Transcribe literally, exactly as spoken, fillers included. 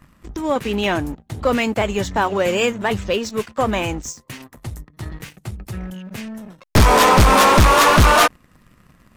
Tu opinión. Comentarios powered by Facebook Comments.